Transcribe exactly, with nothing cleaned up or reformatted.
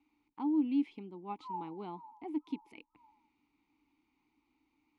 I will leave him the watch in my will as a keepsake.